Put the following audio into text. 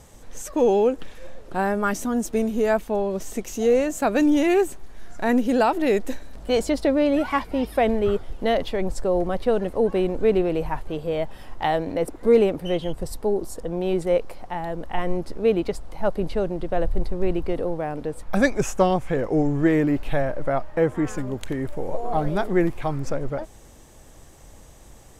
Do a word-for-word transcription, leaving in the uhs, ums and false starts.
School. Uh, my son's been here for six years, seven years, and he loved it. It's just a really happy, friendly, nurturing school. My children have all been really, really happy here. Um, there's brilliant provision for sports and music, um, and really just helping children develop into really good all-rounders. I think the staff here all really care about every single pupil, and that really comes over.